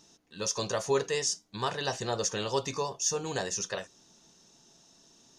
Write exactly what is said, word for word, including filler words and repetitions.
Los contrafuertes, más relacionados con el gótico, son una de sus características.